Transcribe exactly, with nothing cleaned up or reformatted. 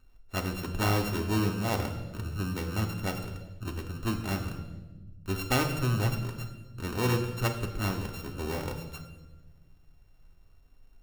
having supplied Sir William Wallace, in whom they must trust, with a complete army, dispatched him westward, in order to cut the progress of the walls.